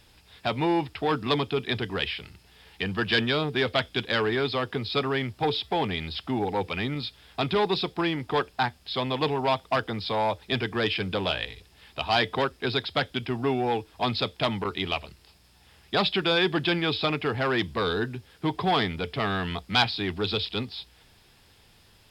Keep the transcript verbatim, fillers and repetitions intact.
have moved toward limited integration. In Virginia, the affected areas are considering postponing school openings until the Supreme Court acts on the Little Rock, Arkansas integration delay. The High Court is expected to rule on September eleventh. Yesterday, Virginia Senator Harry Byrd, who coined the term massive resistance,